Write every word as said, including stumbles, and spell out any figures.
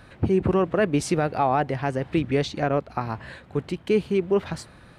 সেইবোৰৰ পৰা বেছিভাগ অহা দেখা যায় প্ৰিভিয়াছ ইয়াৰত অহা গতিকে সেইবোৰ ফাৰ্ষ্ট